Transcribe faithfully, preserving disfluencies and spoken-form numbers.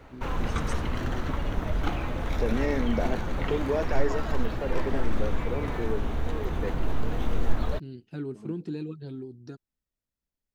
تمام بقى. طول الوقت عايز افهم الفرق بين الفرونت والباك. امم حلو، الفرونت اللي هي الواجهه اللي قدام.